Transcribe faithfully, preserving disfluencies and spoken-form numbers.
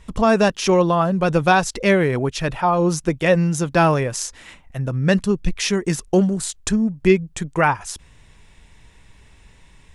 Apply that shoreline by the vast area which had housed the Gens of Dalius, and the mental picture is almost too big to grasp.